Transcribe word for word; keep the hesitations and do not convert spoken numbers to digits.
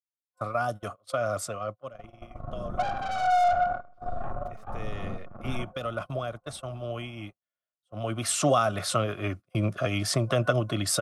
Rayos, o sea, se va por ahí todo loco, ¿no? Este, y, pero las muertes son muy, son muy visuales, son, eh, in- ahí se intentan utilizar